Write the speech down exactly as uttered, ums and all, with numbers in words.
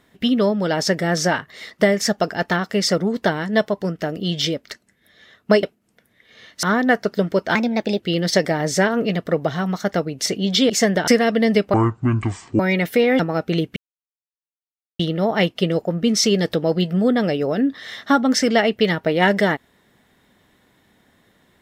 Pino mula sa Gaza dahil sa pag-atake sa ruta na papuntang Egypt. May na tatlumpu't anim na Pilipino sa Gaza ang inaprobahang makatawid sa Egypt. Isanda, sinabi ng Department of Foreign Affairs ng mga Pilipino ay kinukumbinsi na tumawid muna ngayon habang sila ay pinapayagan.